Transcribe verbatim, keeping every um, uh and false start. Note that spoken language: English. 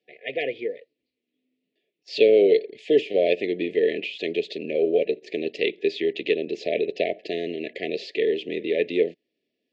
I, I got to hear it. So, first of all, I think it would be very interesting just to know what it's going to take this year to get inside of the top ten, and it kind of scares me, the idea of